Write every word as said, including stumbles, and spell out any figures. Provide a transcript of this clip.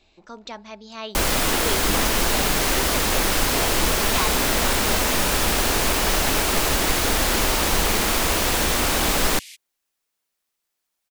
không trăm hai mươi hai.